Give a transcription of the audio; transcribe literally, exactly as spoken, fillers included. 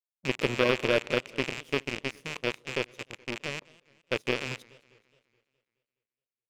mit dem weltweit letztlichen zugänglichen Kostenlos zur Verfügung, dass wir uns